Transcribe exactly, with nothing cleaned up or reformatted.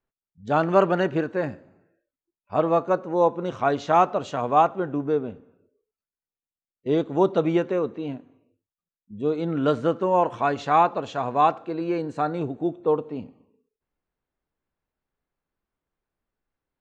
جانور بنے پھرتے ہیں، ہر وقت وہ اپنی خواہشات اور شہوات میں ڈوبے ہوئے ہیں۔ ایک وہ طبیعتیں ہوتی ہیں جو ان لذتوں اور خواہشات اور شہوات کے لیے انسانی حقوق توڑتی ہیں۔